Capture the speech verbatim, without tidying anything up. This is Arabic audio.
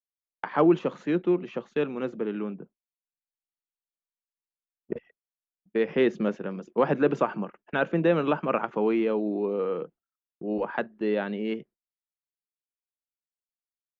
احول شخصيته للشخصيه المناسبه للون ده. بحيث مثلا مثلا واحد لابس احمر، احنا عارفين دايما الاحمر عفويه و... وحد يعني ايه.